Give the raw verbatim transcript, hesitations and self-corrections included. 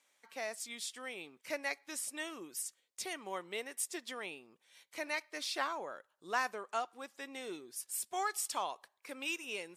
Podcast you stream. Connect the snooze. ten more minutes to dream. Connect the shower. Lather up with the news. Sports talk. Comedians.